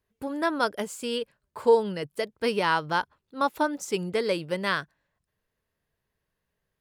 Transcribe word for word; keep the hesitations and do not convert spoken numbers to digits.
ꯄꯨꯝꯅꯃꯛ ꯑꯁꯤ ꯈꯣꯡꯅ ꯆꯠꯄ ꯌꯥꯕ ꯃꯐꯝꯁꯤꯡꯗ ꯂꯩꯕꯅ